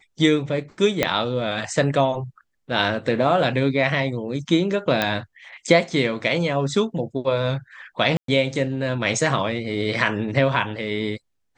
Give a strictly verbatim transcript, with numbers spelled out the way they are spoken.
Dương phải cưới vợ và sanh con, là từ đó là đưa ra hai nguồn ý kiến rất là trái chiều, cãi nhau suốt một ờ, khoảng thời gian trên ờ, mạng xã hội. Thì hành theo hành thì